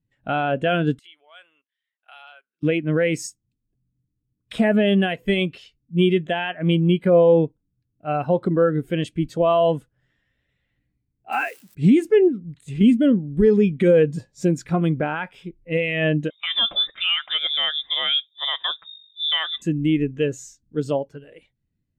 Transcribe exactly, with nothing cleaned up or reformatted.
uh, down into T one uh, late in the race. Kevin, I think, needed that. I mean, Nico uh, Hulkenberg, who finished P twelve, uh, he's been he's been really good since coming back, and needed this result today.